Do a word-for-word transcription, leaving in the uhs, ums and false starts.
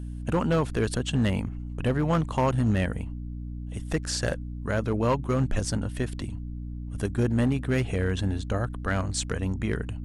I don't know if there is such a name, but everyone called him Mary, a thick-set, rather well-grown peasant of fifty, with a good many gray hairs in his dark brown spreading beard.